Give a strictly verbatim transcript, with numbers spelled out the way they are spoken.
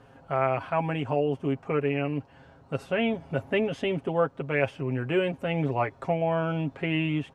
uh, how many holes do we put in. The same, the thing that seems to work the best is when you're doing things like corn, peas,